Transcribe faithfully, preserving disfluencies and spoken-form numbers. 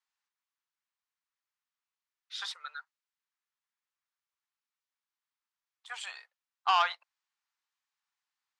是什么呢？就是哦，